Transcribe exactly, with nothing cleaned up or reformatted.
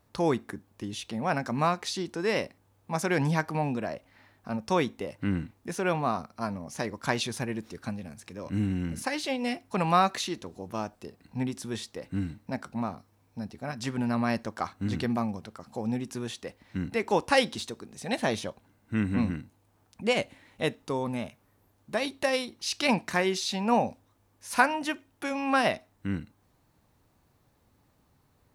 トーイック っていう試験はなんかマークシートで、まあ、それをにひゃくもんぐらいあの解いて、うん、でそれをまああの最後回収されるっていう感じなんですけど、うん、最初にねこのマークシートをこうバーって塗りつぶして、うん、なんかまあなんていうかな自分の名前とか受験番号とかこう塗りつぶして、うん、でこう待機しとくんですよね最初、うんうんうん、でえっとねだいたい試験開始のさんじゅっぷんまえ